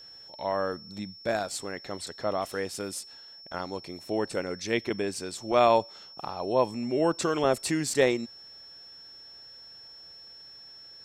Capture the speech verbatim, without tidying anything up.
are the best when it comes to cutoff races, and I'm looking forward to it. I know Jacob is as well. Uh, we'll have more Turn Left Tuesday.